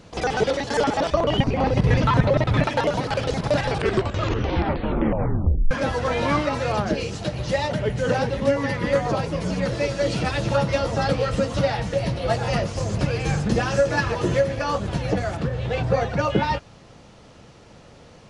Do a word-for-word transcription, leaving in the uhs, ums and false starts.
Jet, grab the blue right here so I can see your fingers. Catch her on the outside, work with Jet. Like this. Down her back. Here we go. Tara, lean forward. No patch.